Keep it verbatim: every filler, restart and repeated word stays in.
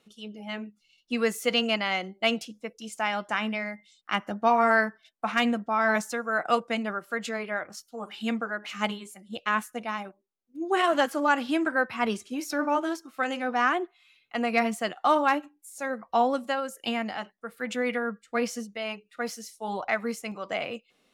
came to him. He was sitting in a nineteen fifties style diner at the bar. Behind the bar, a server opened a refrigerator. It was full of hamburger patties. And he asked the guy, wow, that's a lot of hamburger patties. Can you serve all those before they go bad? And the guy said, oh, I serve all of those and a refrigerator twice as big, twice as full every single day.